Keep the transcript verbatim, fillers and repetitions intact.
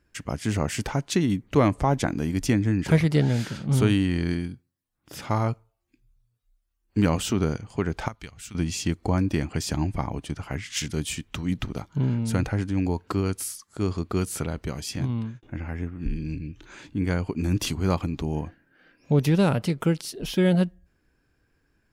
是吧？至少是他这一段发展的一个见证者。他是见证者，嗯、所以他描述的或者他表述的一些观点和想法，我觉得还是值得去读一读的。嗯，虽然他是用过歌词、歌和歌词来表现，嗯，但是还是嗯，应该能体会到很多。我觉得啊，这歌虽然它